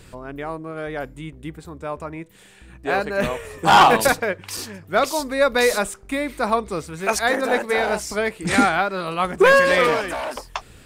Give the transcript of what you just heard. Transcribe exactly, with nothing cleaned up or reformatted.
En die andere, ja, die, die persoon telt dan niet. Die en, uh, wow. Welkom weer bij Escape the Hunters. We zijn Escape eindelijk weer eens terug. Ja, hè, dat is een lange tijd geleden.